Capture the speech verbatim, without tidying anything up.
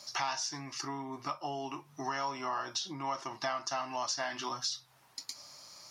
passing through the old rail yards north of downtown Los Angeles.